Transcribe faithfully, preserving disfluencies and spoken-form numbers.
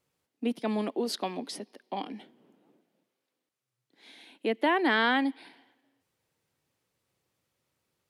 mitkä mun uskomukset on. Ja tänään